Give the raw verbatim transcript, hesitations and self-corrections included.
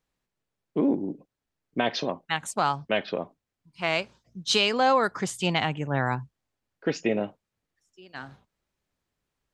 Ooh, Maxwell. Maxwell. Maxwell. Okay. J Lo or Christina Aguilera? Christina. Christina.